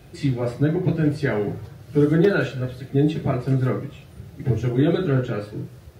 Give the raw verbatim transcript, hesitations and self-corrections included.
własnego potencjału, którego nie da się na pstryknięcie palcem zrobić. I potrzebujemy trochę czasu,